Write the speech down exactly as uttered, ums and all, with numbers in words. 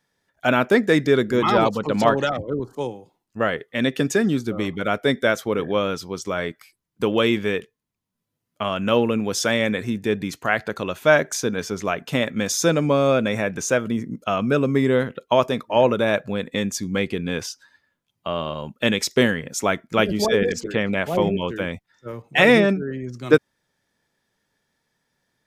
And I think they did a good Mine job with the marketing. Out. It was full. Right. And it continues to so, be. But I think that's what yeah. it was, was like the way that uh, Nolan was saying that he did these practical effects. And this is like can't miss cinema. And they had the seventy uh, millimeter. I think all of that went into making this um, an experience. Like like it's you said, history. It became that white FOMO history. thing. So and the